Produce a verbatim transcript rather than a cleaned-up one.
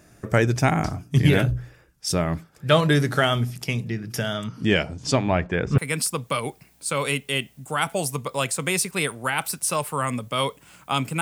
pay the time. You yeah. know? So don't do the crime if you can't do the time. Yeah, something like that. Against the boat. So it, it grapples the like so basically it wraps itself around the boat. Um, can